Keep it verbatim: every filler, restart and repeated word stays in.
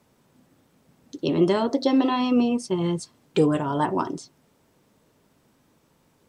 Even though the Gemini in me says, do it all at once.